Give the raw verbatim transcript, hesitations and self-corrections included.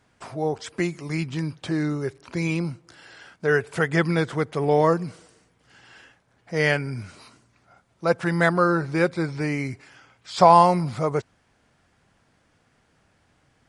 We'll speak Legion to its theme. There is forgiveness with the Lord. And let's remember this is the Psalms of a